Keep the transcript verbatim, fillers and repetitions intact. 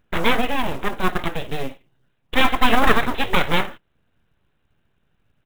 ทำได้เรื่อยๆทำตัวปกติดีใครจะไปรู้ล่ะว่าเขาคิดแบบนั้น